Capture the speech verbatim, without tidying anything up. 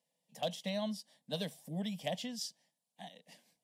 touchdowns, another forty catches. I,